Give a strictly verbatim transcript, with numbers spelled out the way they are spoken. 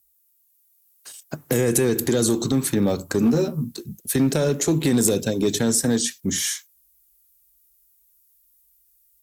Evet, evet, biraz okudum film hakkında. Film daha çok yeni zaten. Geçen sene çıkmış.